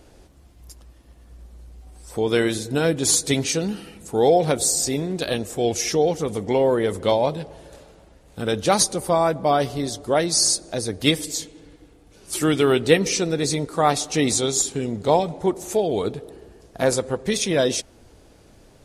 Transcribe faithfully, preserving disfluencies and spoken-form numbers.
For there is no distinction, for all have sinned and fall short of the glory of God, and are justified by his grace as a gift through the redemption that is in Christ Jesus, whom God put forward as a propitiation